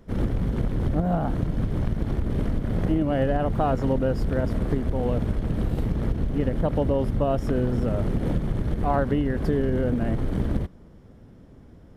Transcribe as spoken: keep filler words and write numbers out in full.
Uh, anyway, that'll cause a little bit of stress for people if you get a couple of those buses, uh, R V or two, and they